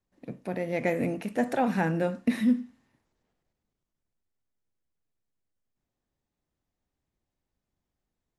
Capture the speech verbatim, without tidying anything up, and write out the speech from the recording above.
Por allá, ¿en qué estás trabajando?